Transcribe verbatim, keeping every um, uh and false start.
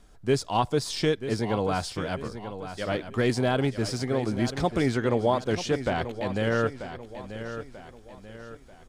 This office shit this isn't going to last forever, isn't gonna last right? Forever. Grey's Anatomy, yeah, this right. isn't going to. These companies are going to want their shit back, and they're, and they're, and they're.